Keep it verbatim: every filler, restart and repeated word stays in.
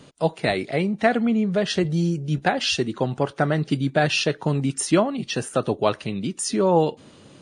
Ok, e in termini invece di, di pesce, di comportamenti di pesce e condizioni, c'è stato qualche indizio?